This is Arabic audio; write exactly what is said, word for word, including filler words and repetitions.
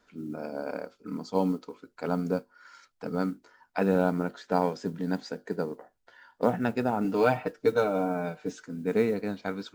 في ال في المصامت وفي الكلام ده، تمام، قال لي: "لأ ما لكش دعوة وسيب لي نَفْسك كده وروح." رُحنا كده عند واحد كده في إسكندرية كده مش عارف اسمه